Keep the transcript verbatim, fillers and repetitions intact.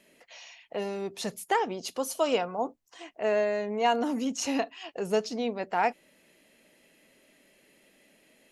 przedstawić po swojemu, mianowicie zacznijmy tak.